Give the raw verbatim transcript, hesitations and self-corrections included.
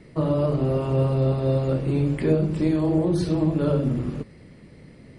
رسلا